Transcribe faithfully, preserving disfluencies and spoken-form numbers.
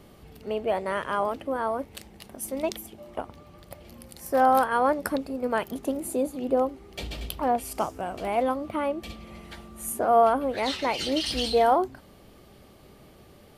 maybe another hour, two hours. That's the next video. So I want to continue my eating series video. I'll stop for a very long time. So I hope you guys like this video.